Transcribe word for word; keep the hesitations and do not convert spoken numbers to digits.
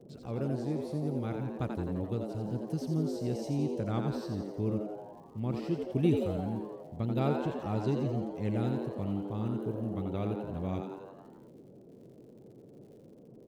اورنگزیب سٕنٛدِ مرنہٕ پتہٕ مغل سلطنتس منٛز سیٲسی تناوس سۭتۍ کوٚر مرشد قلی خانن بنگالچہِ آزٲدی ہُنٛد اعلان تہٕ پنُن پان کوٚرُن بنگالُک نواب۔